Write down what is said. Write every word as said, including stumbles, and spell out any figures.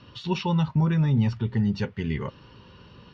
Слушал нахмуренно и несколько нетерпеливо.